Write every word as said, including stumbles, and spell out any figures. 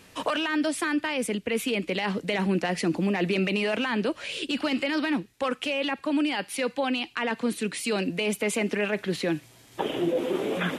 Orlando Santa es el presidente de la, de la Junta de Acción Comunal. Bienvenido, Orlando. Y cuéntenos, bueno, ¿por qué la comunidad se opone a la construcción de este centro de reclusión?